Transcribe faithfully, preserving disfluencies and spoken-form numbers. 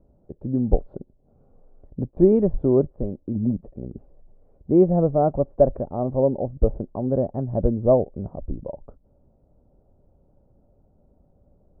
te doen botsen. De tweede soort zijn elite enemies. Deze hebben vaak wat sterkere aanvallen of buffen andere en hebben wel een H P-balk.